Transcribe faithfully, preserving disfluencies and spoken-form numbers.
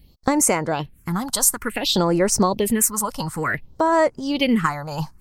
I'm Sandra, and I'm just the professional your small business was looking for. But you didn't hire me